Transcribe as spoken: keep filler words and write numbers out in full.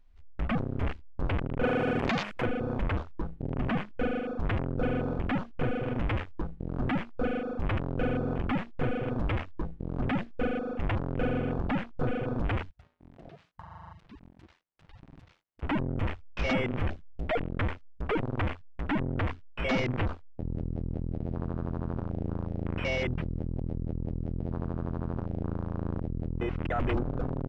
Is coming.